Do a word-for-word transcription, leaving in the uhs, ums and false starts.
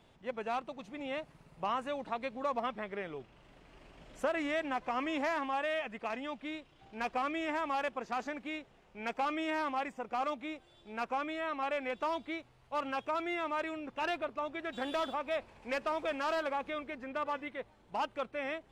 ये बाजार तो कुछ भी नहीं है, वहां से उठा के कूड़ा वहां फेंक रहे हैं लोग। सर ये नाकामी है हमारे अधिकारियों की, नाकामी है हमारे प्रशासन की, नाकामी है हमारी सरकारों की, नाकामी है हमारे नेताओं की, और नाकामी है हमारी उन कार्यकर्ताओं की जो झंडा उठा के नेताओं के नारे लगा के उनके जिंदाबादी के बात करते हैं।